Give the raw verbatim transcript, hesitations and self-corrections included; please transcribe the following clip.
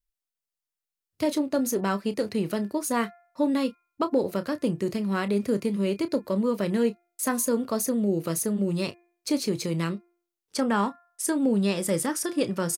Theo Trung tâm Dự báo Khí tượng Thủy văn Quốc gia, hôm nay, Bắc Bộ và các tỉnh từ Thanh Hóa đến Thừa Thiên Huế tiếp tục có mưa vài nơi, sáng sớm có sương mù và sương mù nhẹ, trưa chiều trời nắng. Trong đó, sương mù nhẹ rải rác xuất hiện vào